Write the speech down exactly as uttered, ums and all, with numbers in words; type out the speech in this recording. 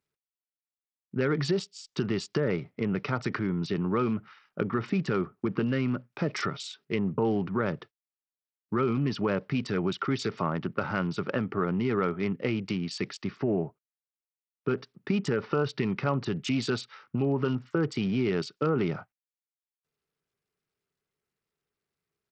There exists to this day in the catacombs in Rome a graffito with the name Petrus in bold red. Rome is where Peter was crucified at the hands of Emperor Nero in A D sixty-four. But Peter first encountered Jesus more than thirty years earlier.